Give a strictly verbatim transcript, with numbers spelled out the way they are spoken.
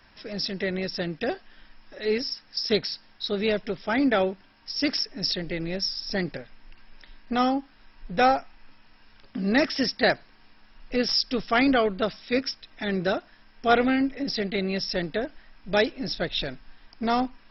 instantaneous center is six. So we have to find out six instantaneous center. Now the next step is to find out the fixed and the permanent instantaneous center by inspection. Now